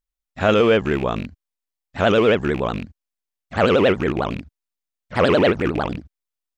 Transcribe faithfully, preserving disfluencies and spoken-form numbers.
Hello everyone. Hello everyone. Hello everyone. Hello everyone.